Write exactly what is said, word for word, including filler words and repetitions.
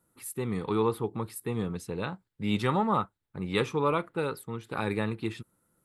istemiyor. O yola sokmak istemiyor mesela. Diyeceğim ama hani yaş olarak da sonuçta ergenlik yaşında